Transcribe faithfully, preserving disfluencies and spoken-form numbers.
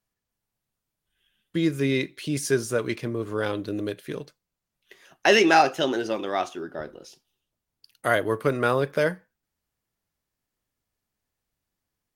be the pieces that we can move around in the midfield? I think Malik Tillman is on the roster regardless. All right, we're putting Malik there?